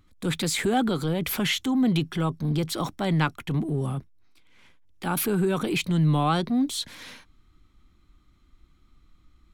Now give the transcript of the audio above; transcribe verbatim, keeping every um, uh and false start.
Durch das Hörgerät verstummen die Glocken jetzt auch bei nacktem Ohr. Dafür höre ich nun morgens